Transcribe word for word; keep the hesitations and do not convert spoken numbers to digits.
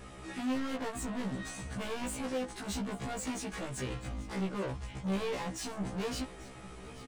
비행의 방송은 매일 새벽 두 시부터 세 시까지 그리고 매일 아침 네 시